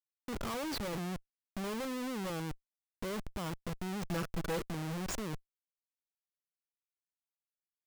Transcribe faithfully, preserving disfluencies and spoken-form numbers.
He's always ready, moving in the wind. Both thought that he was not the great man himself.